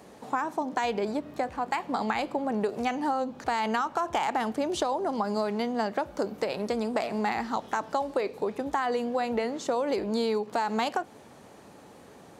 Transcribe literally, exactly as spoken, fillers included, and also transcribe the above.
Khóa vân tay để giúp cho thao tác mở máy của mình được nhanh hơn. Và nó có cả bàn phím số nữa mọi người, nên là rất thuận tiện cho những bạn mà học tập công việc của chúng ta liên quan đến số liệu nhiều. Và máy có